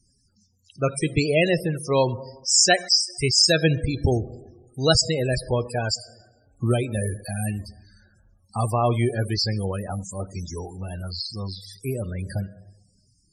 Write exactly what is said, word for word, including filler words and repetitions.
There could be anything from six to seven people listening to this podcast right now, and I value every single one. I'm fucking joking, man. There's, there's eight or nine, cunt.